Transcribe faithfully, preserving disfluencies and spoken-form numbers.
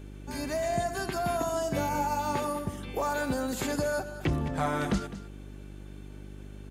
Watermelon sugar. Hi.